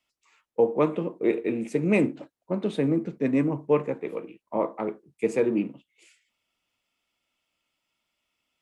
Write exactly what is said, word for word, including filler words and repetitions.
o cuántos, el segmento, cuántos segmentos tenemos por categoría, o a qué servimos.